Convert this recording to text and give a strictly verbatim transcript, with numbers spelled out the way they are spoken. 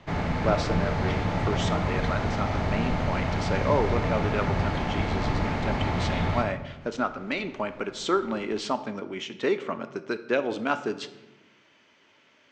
lesson every first Sunday of Lent. It's not the main point to say, oh, look how the devil tempted Jesus, he's going to tempt you the same way. That's not the main point, but it certainly is something that we should take from it, that the devil's methods